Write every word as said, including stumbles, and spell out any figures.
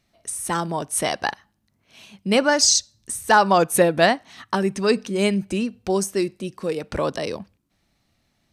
samo od sebe. Ne baš samo od sebe, ali tvoji klijenti postaju ti koji je prodaju.